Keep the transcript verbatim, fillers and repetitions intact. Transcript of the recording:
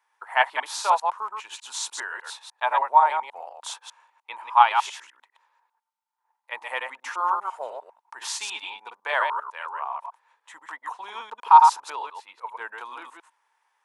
or have himself purchased the spirits at a wine vault in High Street, and had returned home preceding the bearer thereof, to preclude the possibility of their delivery